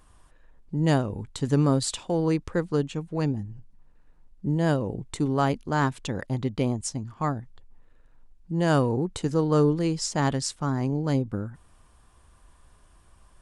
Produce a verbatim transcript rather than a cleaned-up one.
No to the most holy privilege of women. No to light laughter and a dancing heart. No to the lowly, satisfying labor